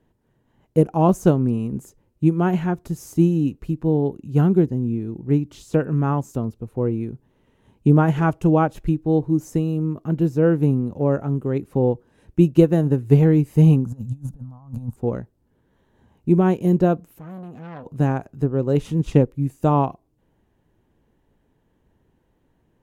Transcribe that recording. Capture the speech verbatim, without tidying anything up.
It also means you might have to see people younger than you reach certain milestones before you. You might have to watch people who seem undeserving or ungrateful be given the very things that you've been longing for. You might end up finding out that the relationship you thought